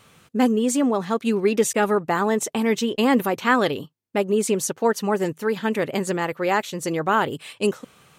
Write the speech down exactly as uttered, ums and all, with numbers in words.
Magnesium will help you rediscover balance, energy, and vitality. Magnesium supports more than three hundred enzymatic reactions in your body, including